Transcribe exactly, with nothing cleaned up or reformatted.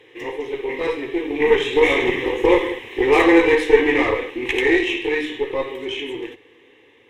Au fost deportați din Târgu Mureș și zona Mitrofor în lagăre de exterminare, între ei și trei sute patruzeci și unu de